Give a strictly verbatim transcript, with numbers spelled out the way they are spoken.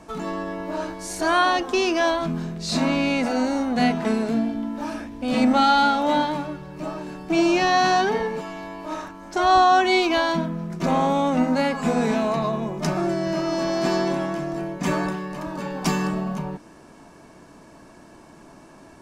先が沈んでく今は見える鳥が飛んでくよ